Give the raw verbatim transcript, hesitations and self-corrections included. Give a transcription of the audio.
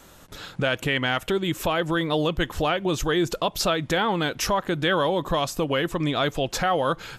That came after the five-ring Olympic flag was raised upside down at Trocadero across the way from the Eiffel Tower.